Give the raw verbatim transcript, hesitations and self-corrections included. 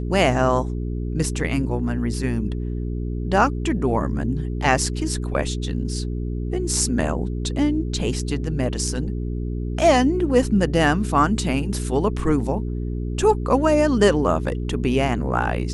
"Well," Mister Engelman resumed, "Doctor Dorman asked his questions, and smelt and tasted the medicine, and, with Madame Fontaine's full approval, took away a little of it to be analyzed.